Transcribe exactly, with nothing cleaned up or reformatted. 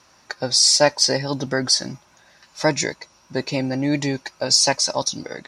of Saxe-Hildburghausen, Frederick became the new Duke of Saxe-Altenburg.